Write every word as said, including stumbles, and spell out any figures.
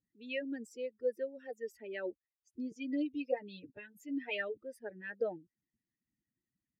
बियो मोनसे गोजौ हाजो सायाव स्निजिनै बिगानि बांसिन हायाव गोसारना दं।